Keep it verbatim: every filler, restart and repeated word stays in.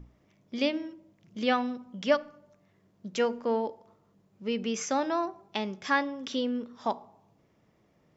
Lim Leong Geok Djoko Wibisono and Tan Kheam Hock